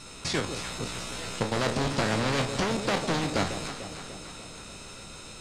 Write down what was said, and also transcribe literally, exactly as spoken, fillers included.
Como la punta, ganó de punta a punta.